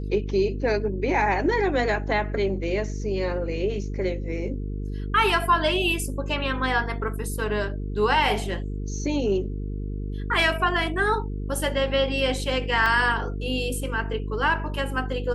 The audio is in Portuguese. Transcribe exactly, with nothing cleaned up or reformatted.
Equipe, eu não era melhor até aprender assim a ler e escrever. Aí eu falei isso, porque minha mãe ela não é professora do EJA. Sim. Aí eu falei, não, você deveria chegar e se matricular, porque as matrículas